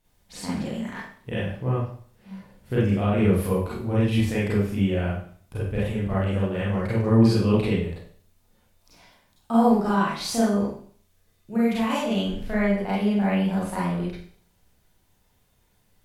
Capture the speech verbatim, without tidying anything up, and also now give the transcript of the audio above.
start doing that. Yeah, well, for the audio folk, what did you think of the uh, the Betty and Barney Hill landmark, and where was it located? Oh gosh, so we're driving for the Betty and Barney Hill sign. We